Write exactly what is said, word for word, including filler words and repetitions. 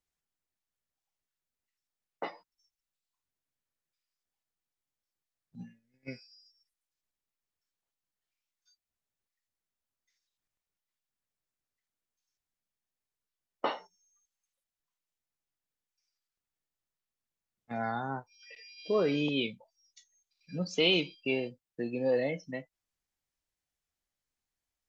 Ah, pô, e não sei, porque sou ignorante, né?